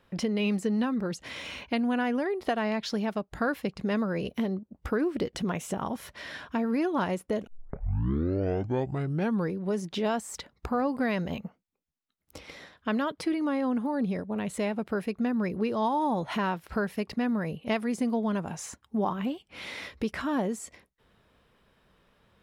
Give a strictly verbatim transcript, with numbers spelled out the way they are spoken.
to names and numbers. And when I learned that I actually have a perfect memory and proved it to myself, I realized that about my memory was just programming. I'm not tooting my own horn here when I say I have a perfect memory. We all have perfect memory, every single one of us. Why? Because